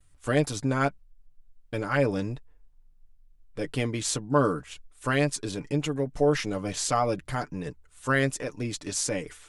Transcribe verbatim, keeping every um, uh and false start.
France is not an island that can be submerged. France is an integral portion of a solid continent. France, at least, is safe.